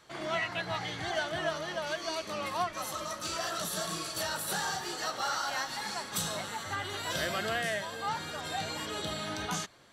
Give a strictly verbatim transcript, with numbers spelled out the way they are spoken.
Tengo aquí, mira, mira, mira, mira, esto lo gordo. Manuel.